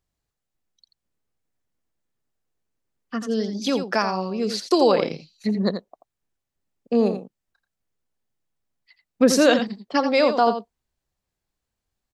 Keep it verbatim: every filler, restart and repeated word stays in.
它是又高又对，嗯，不是，它没有到